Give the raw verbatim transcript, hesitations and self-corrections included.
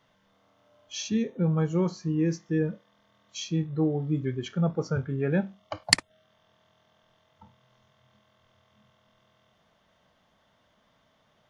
Și mai jos este și două video. Deci când apăsăm pe ele,